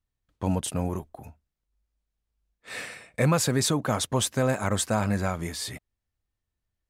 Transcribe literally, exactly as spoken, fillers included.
pomocnou ruku. Emma se vysouká z postele a roztáhne závěsy.